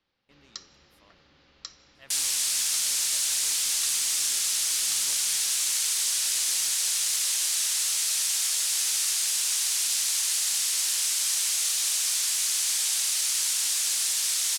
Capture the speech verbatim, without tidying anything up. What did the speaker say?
in the European final. Everyone